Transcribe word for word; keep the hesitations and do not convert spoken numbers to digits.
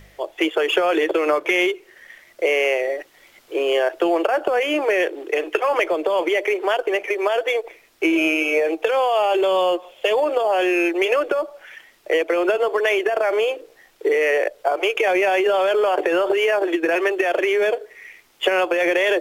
Sí, soy yo, le hizo un ok. Eh, y estuvo un rato ahí, me entró, me contó, vi a Chris Martin, es Chris Martin, y entró a los segundos, al minuto, eh, preguntando por una guitarra a mí, eh, a mí que había ido a verlo hace dos días, literalmente a River. Yo no lo podía creer,